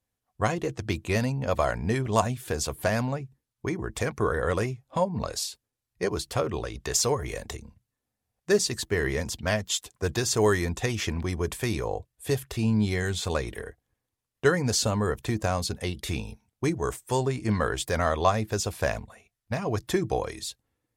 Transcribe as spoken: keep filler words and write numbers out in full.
Right at the beginning of our new life as a family, we were temporarily homeless. It was totally disorienting. This experience matched the disorientation we would feel fifteen years later. During the summer of two thousand eighteen, we were fully immersed in our life as a family, now with two boys.